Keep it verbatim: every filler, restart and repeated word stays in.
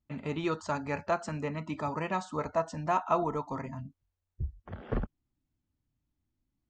heriotza gertatzen denetik aurrera suertatzen da hau orokorrean.